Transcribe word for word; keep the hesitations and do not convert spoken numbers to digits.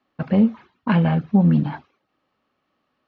papel a la albúmina.